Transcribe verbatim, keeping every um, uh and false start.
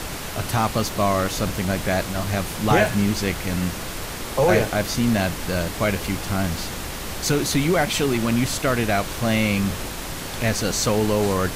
a tapas bar or something like that, and they'll have live yeah. music, and oh, I, yeah. I've seen that uh, quite a few times. So, so you actually, when you started out playing as a solo or